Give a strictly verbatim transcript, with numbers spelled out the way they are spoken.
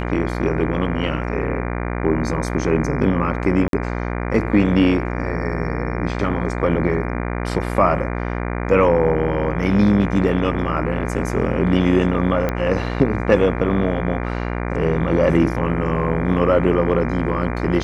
io ho studiato economia e poi mi sono specializzato in marketing e quindi eh, diciamo che è quello che so fare, però nei limiti del normale, nel senso nei limiti del normale per, per un uomo, eh, magari con un orario lavorativo anche